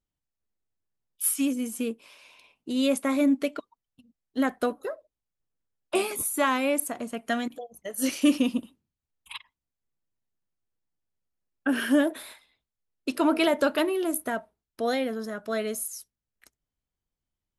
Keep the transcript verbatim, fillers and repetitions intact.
Sí, sí, sí. Y esta gente como la toca. Esa, esa, exactamente esa, sí. Ajá. Y como que la tocan y les da poderes, o sea, poderes